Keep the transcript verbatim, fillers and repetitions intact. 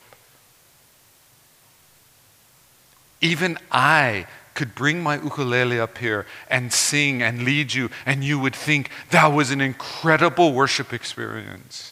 Even I could bring my ukulele up here and sing and lead you, and you would think that was an incredible worship experience.